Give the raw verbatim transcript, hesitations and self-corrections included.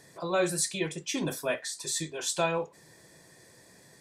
allows the skier to tune the flex to suit their style.